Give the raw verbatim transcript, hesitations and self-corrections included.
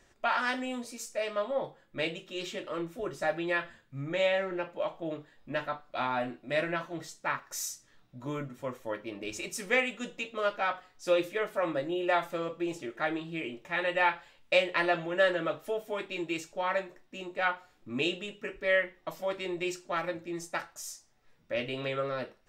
Paano yung sistema mo? Medication on food. Sabi niya, meron na po akong, naka, uh, meron na akong stocks good for fourteen days. It's a very good tip mga kap. So if you're from Manila, Philippines, you're coming here in Canada, and alam mo na na mag-full fourteen days quarantine ka, maybe prepare a fourteen days quarantine stocks. Pwedeng may mga